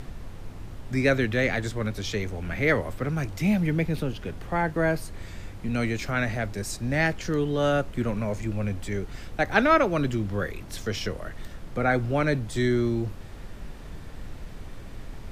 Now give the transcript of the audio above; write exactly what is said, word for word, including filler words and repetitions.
the other day, I just wanted to shave all my hair off. But I'm like, damn, you're making such good progress. You know, you're trying to have this natural look. You don't know if you want to do... Like, I know I don't want to do braids, for sure. But I want to do...